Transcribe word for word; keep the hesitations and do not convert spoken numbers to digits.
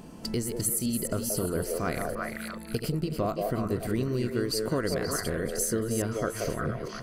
is the seed of solar fire. It can be bought from the Dreamweaver's quartermaster, Sylvia Hartshorn.